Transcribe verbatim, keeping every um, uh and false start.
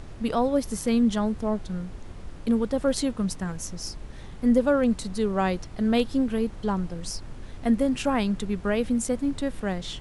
Be always the same John Thornton, in whatever circumstances, endeavoring to do right and making great blunders, and then trying to be brave in setting to afresh